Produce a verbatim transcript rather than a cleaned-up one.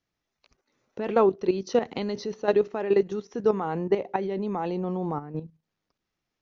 Per l'autrice è necessario fare le giuste domande agli animali non umani.